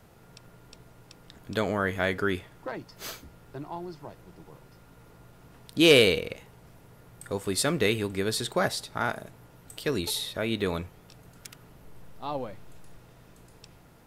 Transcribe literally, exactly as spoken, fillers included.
Don't worry, I agree. Great. Then all is right with the world. Yeah. Hopefully someday he'll give us his quest. Hi, Achilles, how you doing? I'll wait.